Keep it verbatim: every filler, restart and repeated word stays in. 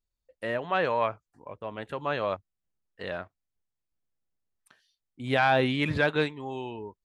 É o maior. Atualmente é o maior. É. E aí ele já ganhou.